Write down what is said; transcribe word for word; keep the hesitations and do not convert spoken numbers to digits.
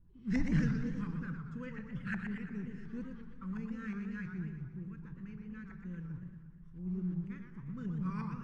นี่คือขอแบบช่วยอธิบายนิดนึงคือเอาง่ายๆง่ายๆคือผมว่าจะไม่ไม่น่าจะเกินเขายืมแค่สองหมื่นพอ